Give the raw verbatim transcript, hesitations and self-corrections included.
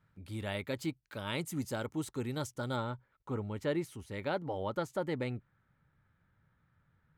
गिरायकाची कांयच विचारपूस करिनासतना कर्मचारी सुसेगाद भोंवत आसतात हे बँकेंत.